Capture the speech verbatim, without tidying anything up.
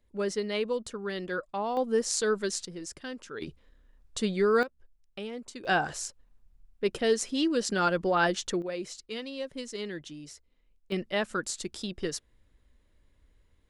was enabled to render all this service to his country, to Europe, and to us, because he was not obliged to waste any of his energies in efforts to keep his